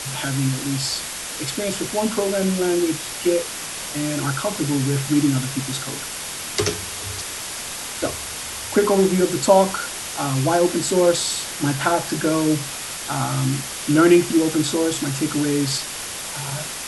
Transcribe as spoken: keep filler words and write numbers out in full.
having at least experience with one programming language, Git, and are comfortable with reading other people's code. So, quick overview of the talk, uh, why open source, my path to go, um, learning through open source, my takeaways, uh,